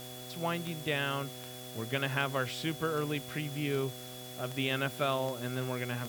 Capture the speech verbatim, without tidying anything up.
it's winding down. We're going to have our super early preview of the N F L, and then we're going to have